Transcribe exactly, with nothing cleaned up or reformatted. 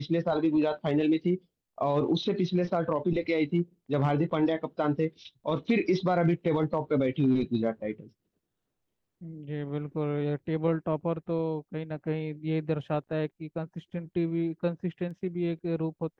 पिछले साल भी गुजरात फाइनल में थी और उससे पिछले साल ट्रॉफी लेके आई थी जब हार्दिक पांड्या कप्तान थे, और फिर इस बार अभी टेबल टॉप पे बैठी हुई है गुजरात टाइटंस। जी बिल्कुल, ये टेबल टॉपर तो कहीं ना कहीं ये दर्शाता है कि कंसिस्टेंटी भी कंसिस्टेंसी भी एक रूप होती